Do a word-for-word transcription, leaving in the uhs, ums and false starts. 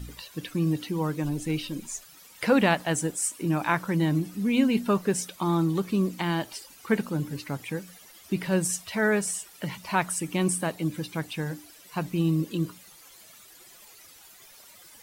between the two organizations. CODAT, as its you know acronym, really focused on looking at critical infrastructure because terrorist attacks against that infrastructure have been increased.